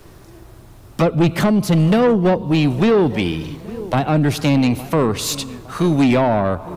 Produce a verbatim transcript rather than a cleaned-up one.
But we come to know what we will be by understanding first who we are